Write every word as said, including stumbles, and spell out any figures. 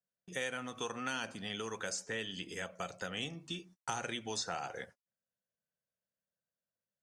erano tornati nei loro castelli e appartamenti a riposare.